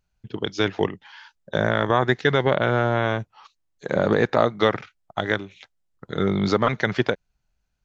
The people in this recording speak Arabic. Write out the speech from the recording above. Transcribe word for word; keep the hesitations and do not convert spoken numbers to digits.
بقت زي الفل. آه بعد كده بقى آه بقيت أجر عجل. آه زمان كان في